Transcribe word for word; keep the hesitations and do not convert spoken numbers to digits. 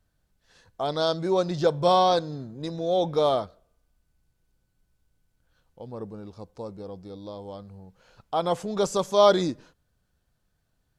anaambiwa ni jaban, ni muoga. Umar ibn al-Khattab radhiyallahu anhu anafunga safari,